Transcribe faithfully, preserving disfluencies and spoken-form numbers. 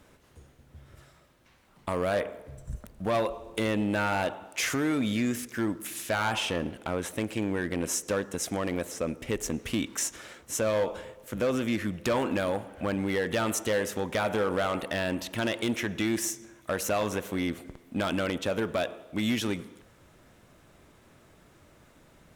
All right. Well, in uh, true youth group fashion, I was thinking we were going to start this morning with some pits and peaks. So for those of you who don't know, when we are downstairs, we'll gather around and kind of introduce ourselves if we've not known each other, but we usually